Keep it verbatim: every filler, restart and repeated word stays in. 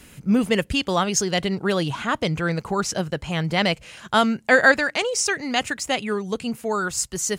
movement of people. Obviously, that didn't really happen during the course of the pandemic. Um, are, are there any certain metrics that you're looking for specifically